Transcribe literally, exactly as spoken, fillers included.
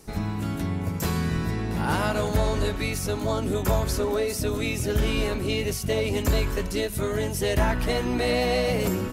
I don't want to be someone who walks away so easily. I'm here to stay and make the difference that I can make.